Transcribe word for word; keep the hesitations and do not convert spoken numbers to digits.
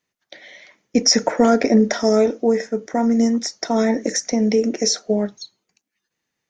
It is a crag and tile with a prominent tile extending eastwards.